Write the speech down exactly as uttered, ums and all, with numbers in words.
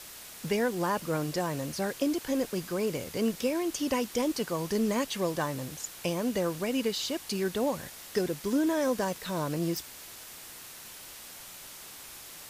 Their lab-grown diamonds are independently graded and guaranteed identical to natural diamonds, and they're ready to ship to your door. Go to Blue Nile dot com and use